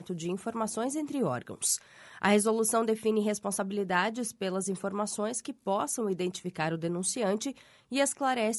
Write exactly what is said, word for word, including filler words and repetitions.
de informações entre órgãos. A resolução define responsabilidades pelas informações que possam identificar o denunciante e esclarece